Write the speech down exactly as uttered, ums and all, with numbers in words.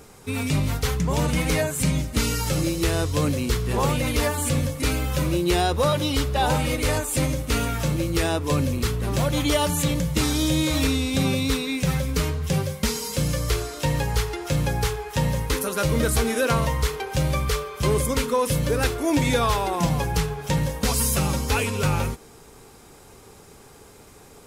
Moriría sin ti, niña bonita. Moriría sin ti, niña bonita. Moriría sin ti, niña bonita. Moriría sin ti. Esta es la cumbia sonidera, los únicos de la cumbia.